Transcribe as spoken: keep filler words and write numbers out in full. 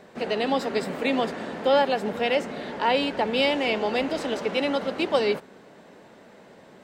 que tenemos o que sufrimos todas las mujeres, hay también eh, momentos en los que tienen otro tipo de